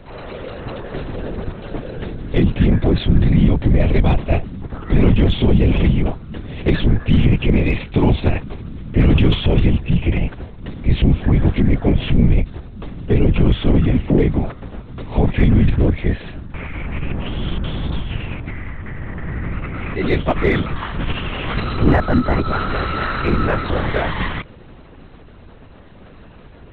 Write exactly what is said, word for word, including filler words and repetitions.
El tiempo es un río que me arrebata, pero yo soy el río. Es un tigre que me destroza, pero yo soy el tigre. Es un fuego que me consume, pero yo soy el fuego. Jorge Luis Borges. En el papel, en la pantalla, en la sombra.